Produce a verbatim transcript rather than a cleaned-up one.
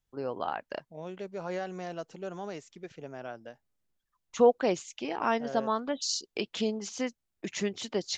oluyorlardı. Öyle bir hayal meyal hatırlıyorum ama eski bir film herhalde. Çok eski. Aynı Evet. zamanda ş- ikincisi, üçüncüsü de